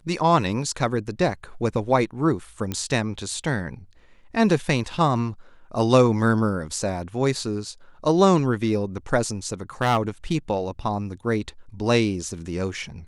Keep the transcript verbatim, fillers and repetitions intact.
The awnings covered the deck with a white roof from stem to stern, and a faint hum, a low murmur of sad voices, alone revealed the presence of a crowd of people upon the great blaze of the ocean.